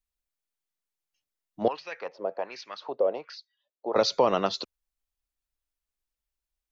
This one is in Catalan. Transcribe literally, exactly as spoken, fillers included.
Molts d'aquests mecanismes fotònics corresponen a estructures